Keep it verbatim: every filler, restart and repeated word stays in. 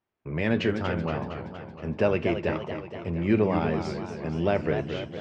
Manage your time well and delegate down and utilize and leverage